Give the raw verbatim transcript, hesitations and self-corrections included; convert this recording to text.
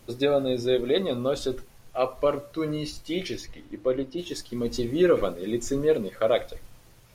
Сделанные заявления носят оппортунистический и политически мотивированный лицемерный характер.